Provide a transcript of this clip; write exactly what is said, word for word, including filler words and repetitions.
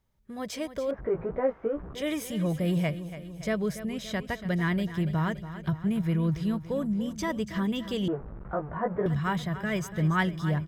मुझे तो उस क्रिकेटर से चिढ़ सी हो गई है जब उसने शतक बनाने के बाद अपने विरोधियों को नीचा दिखाने के लिए अभद्र भाषा का इस्तेमाल किया।